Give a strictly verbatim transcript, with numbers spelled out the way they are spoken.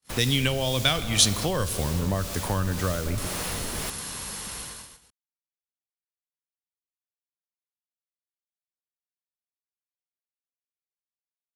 Then you know all about using chloroform, remarked the coroner dryly.